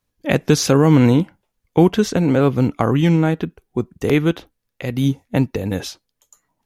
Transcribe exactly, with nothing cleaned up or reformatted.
At the ceremony, Otis and Melvin are reunited with David, Eddie, and Dennis.